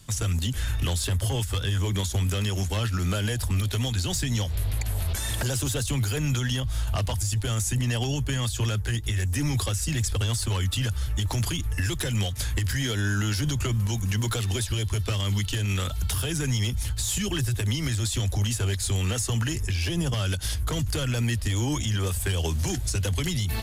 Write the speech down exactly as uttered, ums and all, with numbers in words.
Samedi, l'ancien prof évoque dans son dernier ouvrage le mal-être notamment des enseignants. L'association Graines de Liens a participé à un séminaire européen sur la paix et la démocratie. L'expérience sera utile, y compris localement. Et puis, le jeu de club du Bocage-Bressuret prépare un week-end très animé sur les tatamis, mais aussi en coulisses avec son assemblée générale. Quant à la météo, il va faire beau cet après-midi.